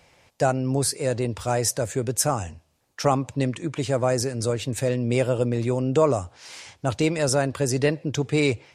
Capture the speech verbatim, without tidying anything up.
dann muss er den Preis dafür bezahlen. Trump nimmt üblicherweise in solchen Fällen mehrere Millionen Dollar. Nachdem er sein Präsidententoupet